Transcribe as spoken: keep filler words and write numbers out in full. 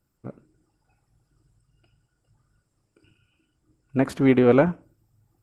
next வீடியோவில்